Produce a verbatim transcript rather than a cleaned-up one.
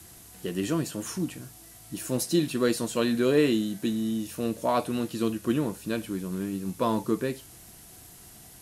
Il y a des gens, ils sont fous, tu vois. Ils font style, tu vois, ils sont sur l'île de Ré, ils, ils font croire à tout le monde qu'ils ont du pognon, au final, tu vois, ils ont, ils ont pas un copec.